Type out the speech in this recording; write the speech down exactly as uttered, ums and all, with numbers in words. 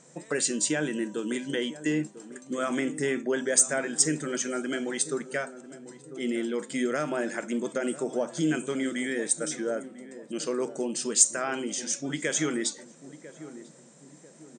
presencial en el dos mil veinte. Nuevamente vuelve a estar el Centro Nacional de Memoria Histórica en el orquidiorama del Jardín Botánico Joaquín Antonio Uribe de esta ciudad, no solo con su stand y sus publicaciones,